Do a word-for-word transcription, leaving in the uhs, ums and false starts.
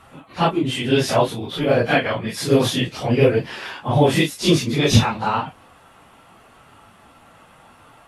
他不允许这个小组出来的代表每次都是同一个人，然后去进行这个抢答。